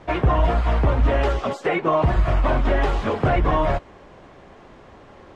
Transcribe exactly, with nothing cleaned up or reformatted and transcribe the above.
Oh yeah, I'm stable. Oh yeah, no label.